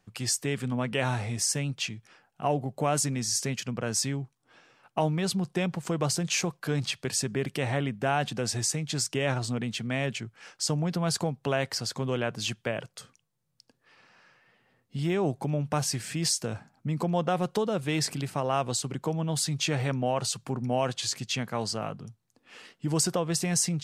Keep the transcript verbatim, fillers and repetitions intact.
o que esteve numa guerra recente, algo quase inexistente no Brasil, ao mesmo tempo foi bastante chocante perceber que a realidade das recentes guerras no Oriente Médio são muito mais complexas quando olhadas de perto. E eu, como um pacifista, me incomodava toda vez que lhe falava sobre como não sentia remorso por mortes que tinha causado. E você talvez tenha,